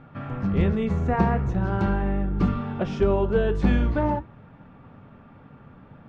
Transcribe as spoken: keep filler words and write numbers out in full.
In these sad times, a shoulder to rest.